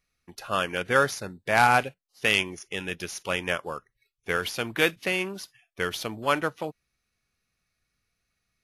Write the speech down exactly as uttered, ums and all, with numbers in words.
time. Now, there are some bad things in the display network. There are some good things. There are some wonderful